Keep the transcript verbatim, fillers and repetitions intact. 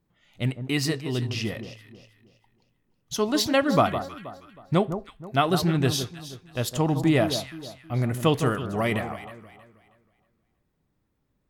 And is it legit? So listen to everybody. Nope, not listening to this. That's total B S. I'm going to filter it right out.